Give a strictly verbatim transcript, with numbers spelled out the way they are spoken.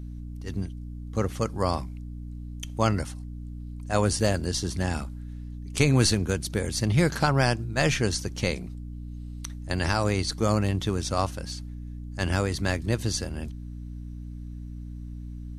Didn't put a foot wrong. Wonderful. That was then. This is now. The king was in good spirits. And here Conrad measures the king and how he's grown into his office and how he's magnificent. And